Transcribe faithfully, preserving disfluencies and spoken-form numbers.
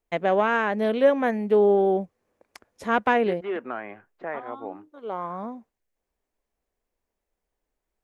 แต่แปลว่าเนื้อเรื่องมันดูช้าไปหรือยืดยืดหน่อยใช่อ๋อครับผมเหรอ